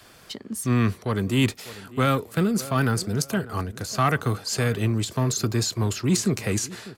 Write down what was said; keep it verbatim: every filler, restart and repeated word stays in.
Mm, what indeed. Well, Finland's Finance Minister Annika Saarikko said in response to this most recent case